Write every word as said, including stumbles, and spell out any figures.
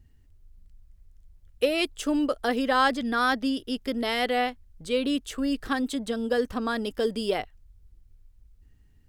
एह् छुंब अहिराज नांऽ दी इक नैह्‌र ऐ जेह्‌ड़ी छुईखंच जंगल थमां निकलदी ऐ।